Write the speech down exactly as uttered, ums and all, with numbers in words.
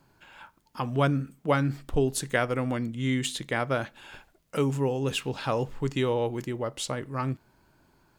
And when when pulled together and when used together, overall this will help with your with your website rank.